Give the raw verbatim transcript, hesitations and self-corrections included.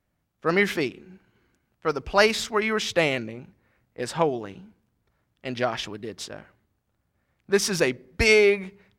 from your feet, for the place where you are standing is holy." And Joshua did so. This is a big